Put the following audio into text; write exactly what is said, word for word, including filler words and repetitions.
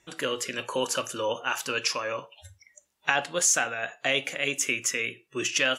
guilty in a court of law after a trial. Adwa Saleh, aka T T, was jailed